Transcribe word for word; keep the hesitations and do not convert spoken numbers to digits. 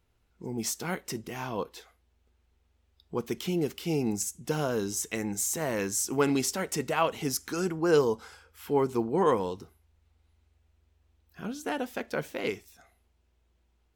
when we start to doubt what the King of Kings does and says, when we start to doubt his goodwill for the world, how does that affect our faith?